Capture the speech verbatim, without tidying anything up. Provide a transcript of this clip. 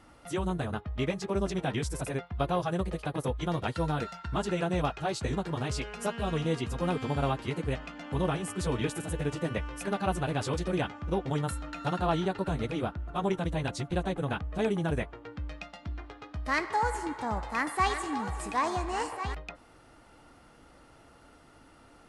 強なんだよな。リベンジポルノじみた流出させる。バカを跳ねのけてきたこそ今の代表がある。マジでいらねえわ。大してうまくもないし、サッカーのイメージ損なう友柄は消えてくれ。この ライン スクショを流出させてる時点で少なからず慣れが生じとるやんと思います。田中はいいやっこ感えぐいわ。パモリタみたいなチンピラタイプのが頼りになるで。関東人と関西人の違いやね。